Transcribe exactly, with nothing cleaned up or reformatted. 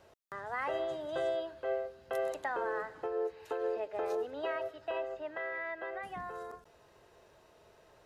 かわいい人はすぐに見飽きてしまうものよ。